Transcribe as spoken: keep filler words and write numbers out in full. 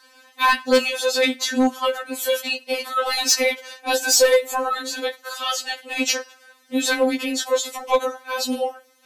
Aptly uses a two hundred fifty acre landscape as the setting for exhibit Cosmic Nature. News and Weekends, Christopher Booker has more.